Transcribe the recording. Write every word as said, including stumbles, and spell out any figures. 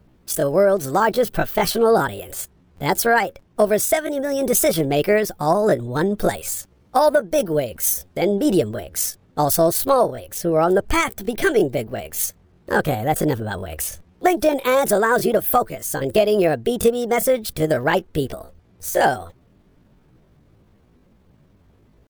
It's the world's largest professional audience. That's right, over seventy million decision makers all in one place. All the big wigs, then medium wigs. Also small wigs who are on the path to becoming big wigs. Okay, that's enough about wigs. LinkedIn Ads allows you to focus on getting your B two B message to the right people. So,